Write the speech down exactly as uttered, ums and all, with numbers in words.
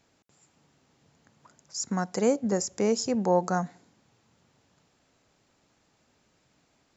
смотреть доспехи бога